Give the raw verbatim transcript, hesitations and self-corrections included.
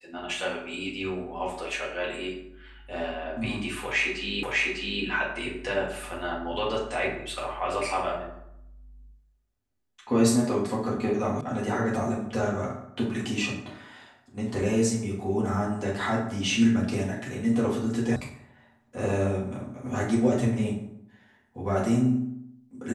إن أنا أشتغل بإيدي وهافضل شغال إيه، آآ إمم. بإيدي في ورشتي ورشتي لحد إمتى؟ فأنا الموضوع ده تاعبني بصراحة، عايز أطلع بقى منه. كويس إن أنت بتفكّر كده، أنا دي حاجة اتعلمتها بقى duplication، إن أنت لازم يكون عندك حد يشيل مكانك، لإن أنت لو فضلت تك آآ م هتجيب وقت منين؟ وبعدين